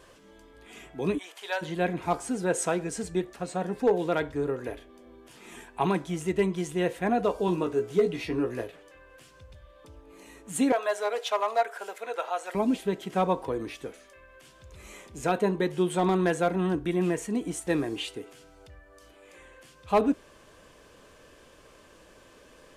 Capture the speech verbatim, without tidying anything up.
Bunu ihtilalcilerin haksız ve saygısız bir tasarrufu olarak görürler. Ama gizliden gizliye fena da olmadı diye düşünürler. Zira mezarı çalanlar kılıfını da hazırlamış ve kitaba koymuştur. Zaten Bediüzzaman mezarının bilinmesini istememişti. Halbuki